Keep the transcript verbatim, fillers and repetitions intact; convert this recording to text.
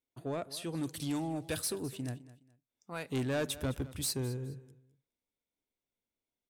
roi sur nos clients perso au final. Ouais. Et là, tu peux un peu plus euh,